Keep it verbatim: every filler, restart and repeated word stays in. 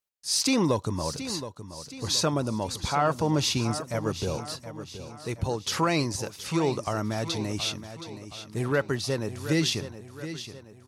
Steam locomotives were some of the most powerful machines ever built. They pulled trains that fueled our imagination. They represented vision,